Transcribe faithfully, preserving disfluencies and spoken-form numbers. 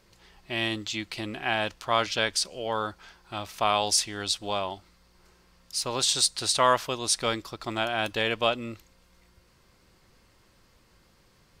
and you can add projects or uh, files here as well. So let's just, to start off with, let's go ahead and click on that Add Data button.